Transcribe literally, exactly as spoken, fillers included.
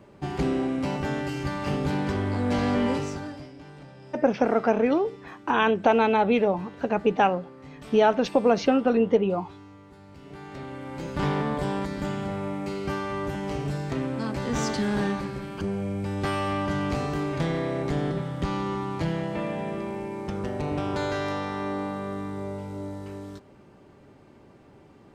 Per ferrocarril a Antananarivo, la capital, i altres poblacions de l'interior.